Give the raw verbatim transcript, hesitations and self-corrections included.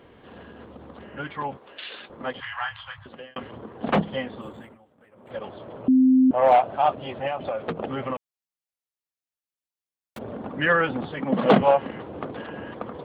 Neutral. Make sure your range selector's down. Cancel the signal. Pedals. Alright, half gears now, so moving on. Mirrors and signal turned off.